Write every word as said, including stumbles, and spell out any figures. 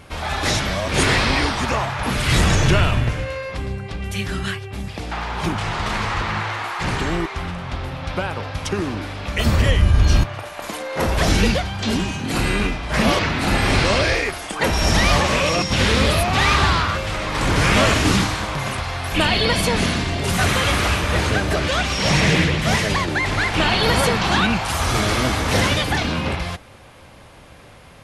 Down. 手強い。Battle two. Engage.